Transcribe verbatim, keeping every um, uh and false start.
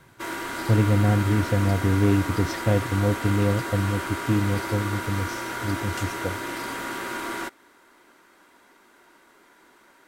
Polygonandry is another way to describe a multi-male and multi-female polygamous mating system.